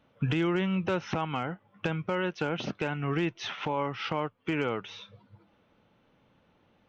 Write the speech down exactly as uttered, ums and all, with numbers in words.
During the summer, temperatures can reach for short periods.